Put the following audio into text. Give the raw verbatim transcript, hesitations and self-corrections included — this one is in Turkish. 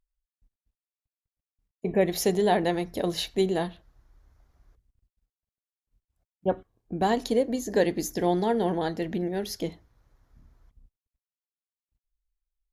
E, garipsediler demek ki alışık değiller. Ya belki de biz garibizdir, onlar normaldir, bilmiyoruz ki.